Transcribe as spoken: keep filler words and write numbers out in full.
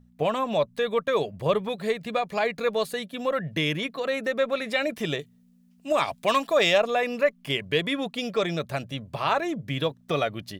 ଆପଣ ମତେ ଗୋଟେ ଓଭରବୁକ୍ ହେଇଥିବା ଫ୍ଲାଇଟ୍‌ରେ ବସେଇକି ମୋର ଡେରି କରେଇଦେବେ ବୋଲି ଜାଣିଥିଲେ, ମୁଁ ଆପଣଙ୍କ ଏୟାରଲାଇନ୍‌ରେ କେବେ ବି ବୁକିଂ କରିନଥାନ୍ତି, ଭାରି ବିରକ୍ତ ଲାଗୁଚି ।